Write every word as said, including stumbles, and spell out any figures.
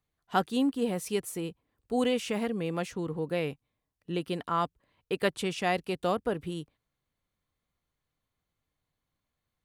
حکیم کی حیثیت سے پورے شہر میں مشہور ہو گئے لیکن آپ ایک اچھے شاعر کے طور پر بھی